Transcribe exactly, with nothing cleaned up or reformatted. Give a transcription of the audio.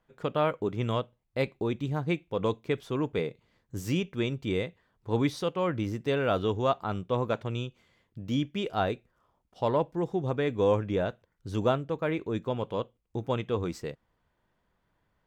অধ্যক্ষতাৰ অধীনত এক ঐতিহাসিক পদক্ষেপ স্বৰূপে জি টুৱেন্টিয়ে ভৱিষ্যতৰ ডিজিটেল ৰাজহুৱা আন্তঃগাঁথনি ডিপিআইক ফলপ্ৰসূভাৱে গঢ় দিয়াত যুগান্তকাৰী ঐকমতত উপনীত হৈছে